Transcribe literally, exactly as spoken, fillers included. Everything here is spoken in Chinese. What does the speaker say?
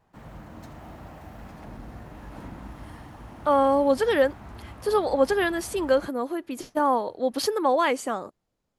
呃，我这个人就是我我这个人的性格可能会比较，我不是那么外向，